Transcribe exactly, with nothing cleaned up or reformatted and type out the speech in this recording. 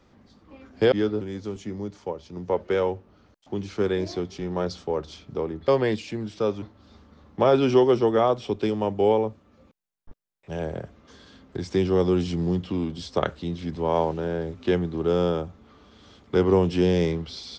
Realmente, o Unidos é um time muito forte. No papel, com diferença, é o time mais forte da Olimpíada. Realmente, o time dos Estados Unidos. Mas o jogo é jogado, só tem uma bola. É, eles têm jogadores de muito destaque individual, né? Kevin Durant, LeBron James,